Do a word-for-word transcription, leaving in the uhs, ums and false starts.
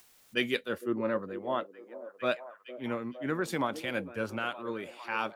they get their food whenever they want. But, you know, University of Montana does not really have